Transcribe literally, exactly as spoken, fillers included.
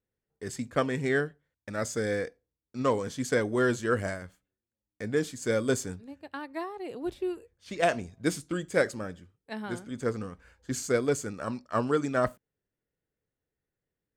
is he coming here? And I said, no. And she said, where's your half? And then she said, listen. Nigga, I got it. What you? She at me. This is three texts, mind you. Uh-huh. This is three texts in a row. She said, listen, I'm I'm really not